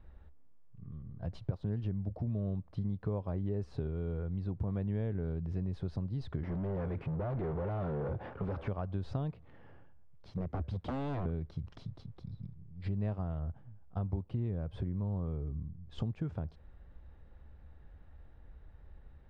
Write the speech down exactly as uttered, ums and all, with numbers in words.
À titre personnel, j'aime beaucoup mon petit Nikkor A I S euh, mise au point manuel euh, des années soixante-dix que je mets avec une bague, euh, voilà, euh, l'ouverture à deux virgule cinq qui n'est pas piquée, euh, qui, qui, qui, qui génère un, un bokeh absolument euh, somptueux. Enfin,